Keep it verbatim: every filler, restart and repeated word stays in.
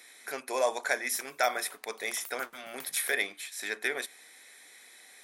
cantor lá, o vocalista, não tá mais com potência, então é muito diferente. Você já teve uma